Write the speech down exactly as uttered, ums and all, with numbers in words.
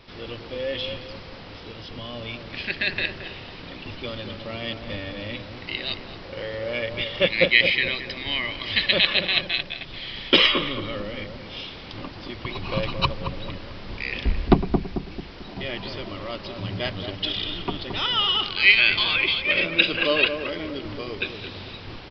Little fish, little smallie. He's going in the frying pan, eh? Yep. Alright. I'm gonna get shit out tomorrow. Alright. See if we can bag a couple more. Yeah. Yeah, I just had my rod something like that. It was like, ah! Yeah, oh shit! Right under the boat, right under the boat.